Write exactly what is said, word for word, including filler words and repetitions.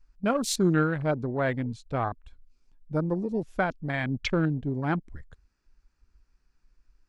No sooner had the wagon stopped than the little fat man turned to Lampwick.